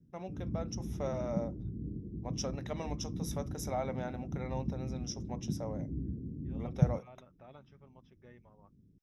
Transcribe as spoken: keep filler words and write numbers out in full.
احنا ممكن بقى نشوف آه، ماتش، نكمل ماتشات تصفيات كأس العالم يعني. ممكن انا وانت ننزل نشوف ماتش سوا يعني، ولا يلا انت ايه بينا، رأيك؟ تعالى تعالى نشوف الماتش الجاي مع بعض.